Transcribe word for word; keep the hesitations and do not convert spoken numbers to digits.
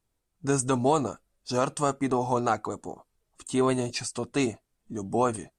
Дездемона - жертва підлого наклепу, втілення чистоти, любові